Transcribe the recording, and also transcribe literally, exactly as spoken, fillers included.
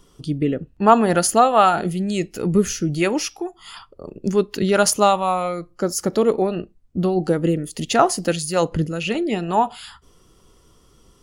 гибели. Мама Ярослава винит бывшую девушку, вот Ярослава, с которой он долгое время встречался, даже сделал предложение, но